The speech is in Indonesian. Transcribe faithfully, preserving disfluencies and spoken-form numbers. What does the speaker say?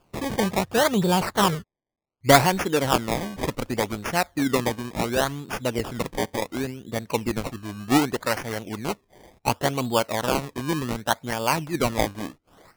Sistem software menjelaskan, bahan sederhana seperti daging sapi dan daging ayam sebagai sumber protein dan kombinasi bumbu untuk rasa yang unik akan membuat orang ingin menyantapnya lagi dan lagi.